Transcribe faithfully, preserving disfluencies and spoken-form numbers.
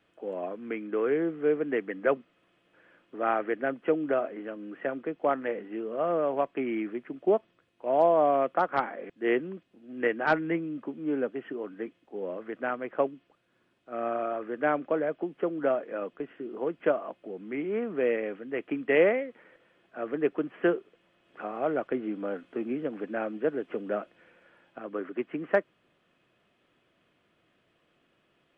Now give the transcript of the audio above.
của mình đối với vấn đề Biển Đông. Và Việt Nam trông đợi rằng xem cái quan hệ giữa Hoa Kỳ với Trung Quốc có tác hại đến nền an ninh cũng như là cái sự ổn định của Việt Nam hay không. À, Việt Nam có lẽ cũng trông đợi ở cái sự hỗ trợ của Mỹ về vấn đề kinh tế, à, vấn đề quân sự. Đó là cái gì mà tôi nghĩ rằng Việt Nam rất là trông đợi, à, bởi vì cái chính sách